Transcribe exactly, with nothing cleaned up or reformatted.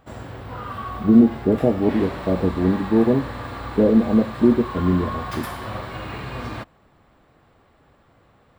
Wenig später wurde ihr zweiter Sohn geboren, der in einer Pflegefamilie aufwuchs.